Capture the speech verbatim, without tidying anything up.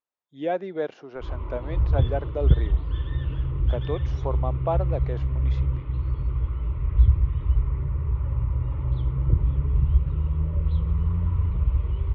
Hi ha diversos assentaments al llarg del riu, que tots formen part d'aquest municipi.